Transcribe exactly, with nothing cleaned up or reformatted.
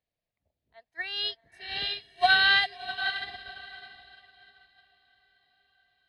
And three, two, one.